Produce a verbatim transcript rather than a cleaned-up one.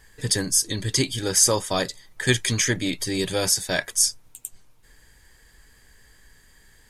Incapacitance, in particular sulfite, could contribute to the adverse effects.